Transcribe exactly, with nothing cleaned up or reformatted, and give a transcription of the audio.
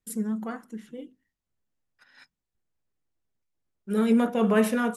Assim, na quarta-feira. Não, e motoboy final